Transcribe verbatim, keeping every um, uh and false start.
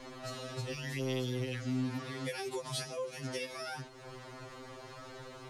gran conocedor del tema.